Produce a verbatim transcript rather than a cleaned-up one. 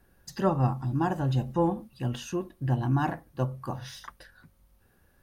Es troba al Mar del Japó i al sud de la Mar d'Okhotsk.